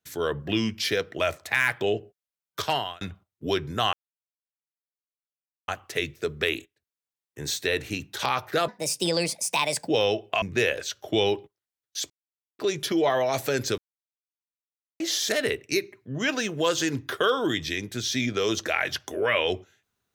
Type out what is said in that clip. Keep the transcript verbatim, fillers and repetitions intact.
for a blue chip left tackle, Khan would not take the bait. Instead, he talked up the Steelers' status quo on this, quote, specifically to our offensive. I said it. It really was encouraging to see those guys grow